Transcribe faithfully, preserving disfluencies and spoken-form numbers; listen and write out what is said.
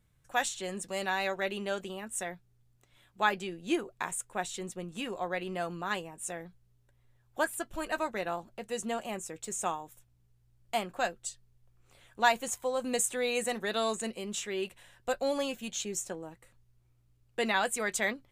questions when I already know the answer? Why do you ask questions when you already know my answer? What's the point of a riddle if there's no answer to solve? End quote. Life is full of mysteries and riddles and intrigue, but only if you choose to look. But now it's your turn.